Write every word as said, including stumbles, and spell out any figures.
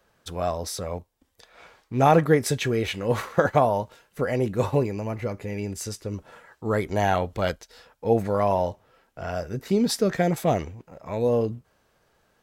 as well. So not a great situation overall for any goalie in the Montreal Canadiens system right now. But overall, uh, the team is still kind of fun. Although